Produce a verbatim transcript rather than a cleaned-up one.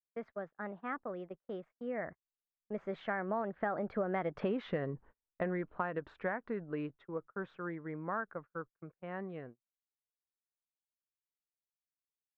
This was unhappily the case here. Missus Charmon fell into a meditation and replied abstractedly to a cursory remark of her companion.